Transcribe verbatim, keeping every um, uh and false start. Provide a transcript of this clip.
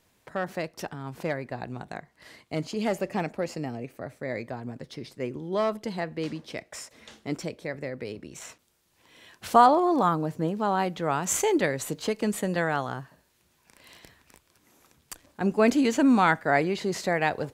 perfect um, fairy godmother. And she has the kind of personality for a fairy godmother, too. They love to have baby chicks and take care of their babies. Follow along with me while I draw Cinders, the chicken Cinderella. I'm going to use a marker. I usually start out with